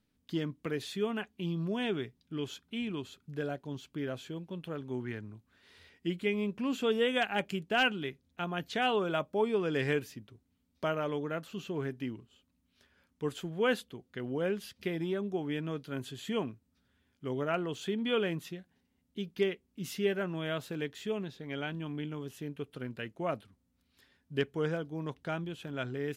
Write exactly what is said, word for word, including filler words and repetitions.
quien presiona y mueve los hilos de la conspiración contra el gobierno y quien incluso llega a quitarle a Machado el apoyo del ejército para lograr sus objetivos. Por supuesto que Wells quería un gobierno de transición, lograrlo sin violencia y que hiciera nuevas elecciones en el año mil novecientos treinta y cuatro, después de algunos cambios en las leyes